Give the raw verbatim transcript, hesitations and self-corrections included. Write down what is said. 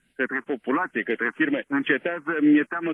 către populație, către firme, încetează, mi-e teamă